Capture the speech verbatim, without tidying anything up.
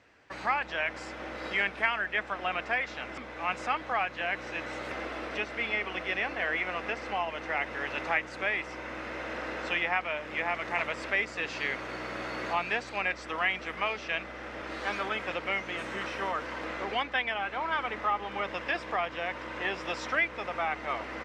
Projects, you encounter different limitations. On some projects, it's just being able to get in there, even with this small of a tractor, is a tight space. So you have a you have a kind of a space issue. On this one, it's the range of motion and the length of the boom being too short. But one thing that I don't have any problem with at this project is the strength of the backhoe.